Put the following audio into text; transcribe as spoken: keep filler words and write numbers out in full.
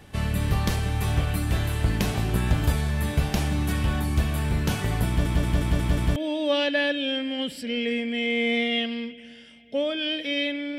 ولا المسلمين قل إن